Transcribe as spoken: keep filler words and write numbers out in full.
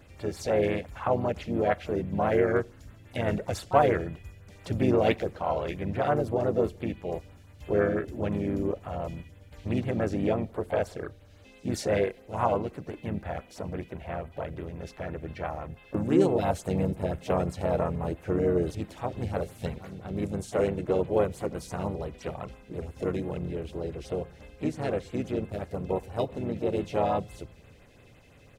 to say how much you actually admire and aspired to be like a colleague. And John is one of those people where when you um, meet him as a young professor, you say, wow, look at the impact somebody can have by doing this kind of a job. The real lasting impact John's had on my career is he taught me how to think. I'm even starting to go, boy, I'm starting to sound like John, you know, thirty-one years later. So he's had a huge impact on both helping me get a job,